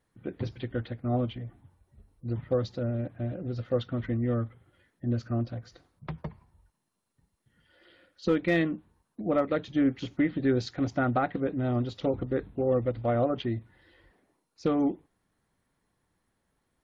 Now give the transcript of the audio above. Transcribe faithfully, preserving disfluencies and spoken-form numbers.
this particular technology. The first, uh, uh, it was the first country in Europe in this context. So again, what I would like to do, just briefly do, is kind of stand back a bit now and just talk a bit more about the biology. So